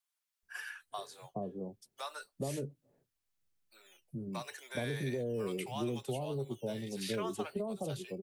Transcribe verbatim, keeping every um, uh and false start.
맞아. 맞아. 나는, 나는, 음, 음, 나는 근데, 나는 근데, 물론 좋아하는 물론 것도 좋아하는 것도 좋아하는데, 좋아하는 것도 이제 싫어하는 사람이 싫어하는 있거든, 사람이 사실. 있거든?